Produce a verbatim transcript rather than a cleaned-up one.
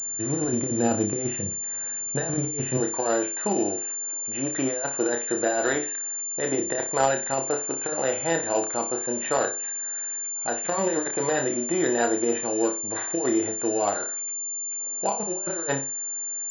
Really good navigation. Navigation requires tools, G P S with extra batteries, maybe a deck-mounted compass, but certainly a handheld compass and charts. I strongly recommend that you do your navigational work before you hit the water. While the weather in